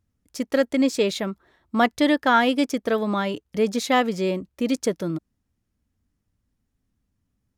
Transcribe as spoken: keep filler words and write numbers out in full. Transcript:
ചിത്രത്തിന് ശേഷം മറ്റൊരു കായിക ചിത്രവുമായി രജിഷ വിജയൻ തിരിച്ചെത്തുന്നു.